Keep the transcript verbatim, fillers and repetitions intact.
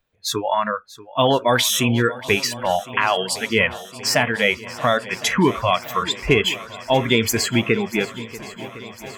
So we'll honor all of our senior baseball Owls. And again, Saturday, prior to the two o'clock first pitch, all the games this weekend will be